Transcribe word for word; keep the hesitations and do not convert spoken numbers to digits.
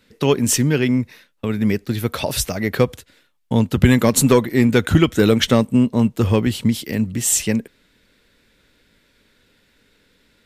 Da in Simmering habe ich die Metro die Verkaufstage gehabt und da bin ich den ganzen Tag in der Kühlabteilung gestanden und da habe ich mich ein bisschen